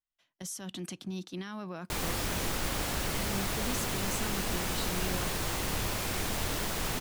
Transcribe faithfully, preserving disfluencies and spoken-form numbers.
a certain technique in our work. And for this